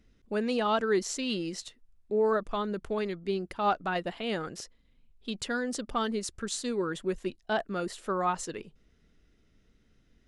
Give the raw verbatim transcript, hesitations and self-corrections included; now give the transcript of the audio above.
When the otter is seized, or upon the point of being caught by the hounds, he turns upon his pursuers with the utmost ferocity.